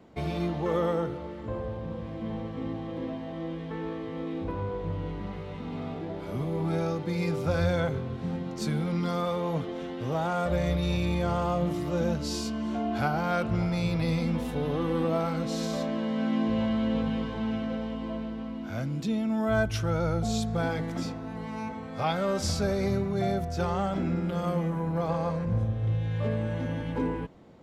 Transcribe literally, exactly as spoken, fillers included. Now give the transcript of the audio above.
Word. Who will be there to know that any of this had meaning for us? And in retrospect, I'll say we've done no wrong.